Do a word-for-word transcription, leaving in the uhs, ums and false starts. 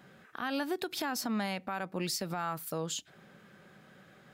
αλλά δεν το πιάσαμε πάρα πολύ σε βάθος.